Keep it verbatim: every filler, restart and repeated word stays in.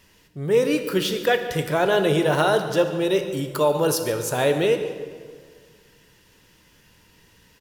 मेरी खुशी का ठिकाना नहीं रहा जब मेरे ई कॉमर्स व्यवसाय में